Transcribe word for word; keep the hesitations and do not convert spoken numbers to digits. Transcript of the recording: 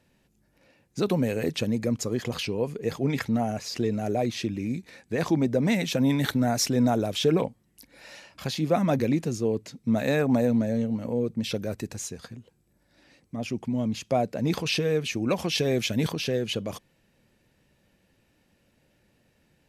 זאת אומרת שאני גם צריך לחשוב איך הוא נכנס לנעלי שלי, ואיך הוא מדמה שאני נכנס לנעליו שלו. חשיבה המעגלית הזאת מהר מהר מהר מאוד משגעת את השכל. משהו כמו המשפט, אני חושב שהוא לא חושב, שאני חושב שבח...